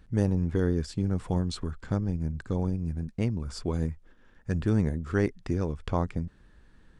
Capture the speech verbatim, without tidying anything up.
Men in various uniforms were coming and going in an aimless way, and doing a great deal of talking.